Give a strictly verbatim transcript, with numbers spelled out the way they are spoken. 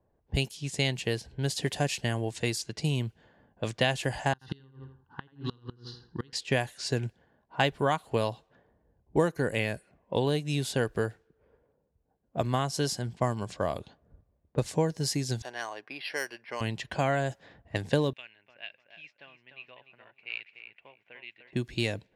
Pinky Sanchez, Mister Touchdown, will face the team of Dasher Hatfield, Heidi Lovelace, Riggs Jackson, Hype Rockwell, Worker Ant, Oleg the Usurper, Amasis, and Farmer Frog. Before the season finale, be sure to join Jakara and Phil Abundance at Keystone Mini Golf and Arcade from twelve thirty to two p.m.